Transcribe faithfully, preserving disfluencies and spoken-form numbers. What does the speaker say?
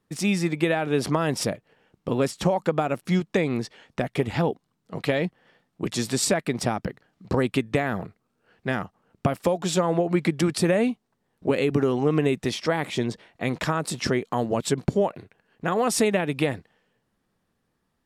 It's easy to get out of this mindset. But let's talk about a few things that could help, okay? Which is the second topic. Break it down. Now, by focusing on what we could do today, we're able to eliminate distractions and concentrate on what's important. Now, I want to say that again.